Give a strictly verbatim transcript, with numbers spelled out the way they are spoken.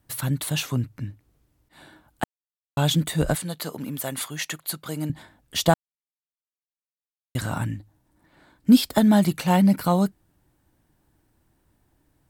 Pfand verschwunden. Als er die Garagentür öffnete, um ihm sein Frühstück zu bringen, starrte er an. Nicht einmal die kleine graue